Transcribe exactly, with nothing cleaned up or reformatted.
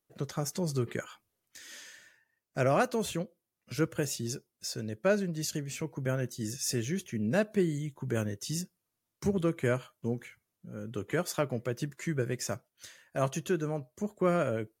notre instance Docker. Alors attention, je précise, ce n'est pas une distribution Kubernetes, c'est juste une A P I Kubernetes pour Docker. Donc, euh, Docker sera compatible Kube avec ça. Alors tu te demandes pourquoi euh,